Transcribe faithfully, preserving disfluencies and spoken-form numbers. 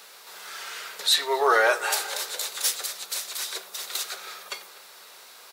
see where we're at.